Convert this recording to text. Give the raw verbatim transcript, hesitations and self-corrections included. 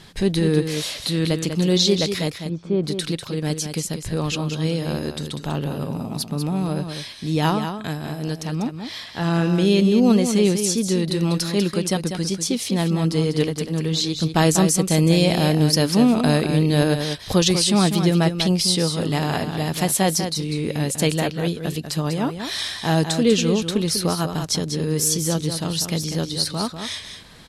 peu de, de la technologie, de la créativité, de toutes les problématiques que ça peut engendrer, euh, dont on parle en, en ce moment, euh, l'I A euh, notamment. Euh, mais nous, on essaye aussi de, de montrer le côté un peu positif finalement de, de la technologie. Donc, par exemple, cette année, euh, nous avons euh, une euh, projection, un vidéomapping sur la, la façade du euh, State Library of Victoria, euh, tous les jours, tous les soirs, à partir de six heures du soir jusqu'à dix heures du soir.